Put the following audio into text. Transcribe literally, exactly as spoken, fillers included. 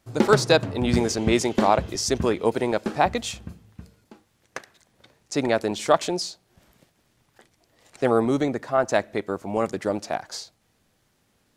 The first step in using this amazing product is simply opening up the package, taking out the instructions, then removing the contact paper from one of the drum tacks.